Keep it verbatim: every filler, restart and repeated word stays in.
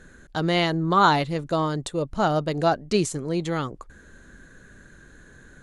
A man might have gone to a pub and got decently drunk.